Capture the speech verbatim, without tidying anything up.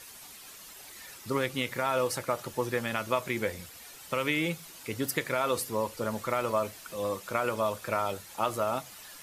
V druhej knihe Kráľov sa krátko pozrieme na dva príbehy. Prvý, keď ľudské kráľovstvo, ktorému kráľoval, kráľoval kráľ Aza,